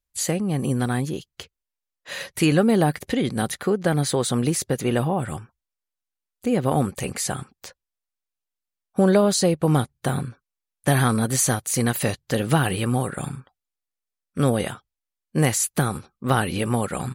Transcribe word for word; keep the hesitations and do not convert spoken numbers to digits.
sängen innan han gick. Till och med lagt prydnadskuddarna så som Lisbeth ville ha dem. Det var omtänksamt. Hon la sig på mattan, där han hade satt sina fötter varje morgon. Nåja, nästan varje morgon.